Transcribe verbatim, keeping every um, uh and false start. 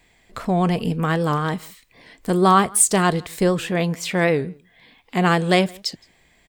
corner in my life, the light started filtering through, and I left